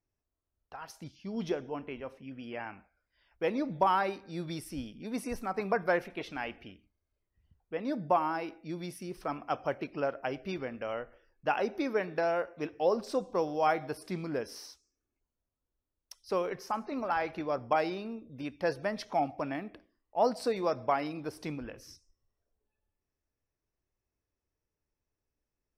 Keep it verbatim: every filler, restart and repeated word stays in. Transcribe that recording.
That's the huge advantage of U V M. When you buy U V C, U V C is nothing but verification I P. When you buy U V C from a particular I P vendor, the I P vendor will also provide the stimulus. So it's something like you are buying the test bench component, also you are buying the stimulus.